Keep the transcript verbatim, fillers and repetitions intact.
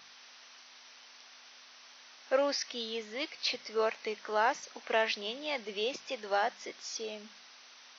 Русский язык, четвертый класс, упражнение двести двадцать семь.